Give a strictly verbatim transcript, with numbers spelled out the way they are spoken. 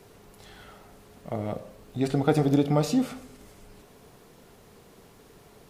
Если мы хотим выделить массив,